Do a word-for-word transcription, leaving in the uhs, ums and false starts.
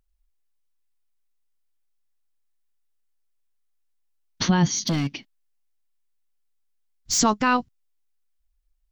Plastic. 塑膠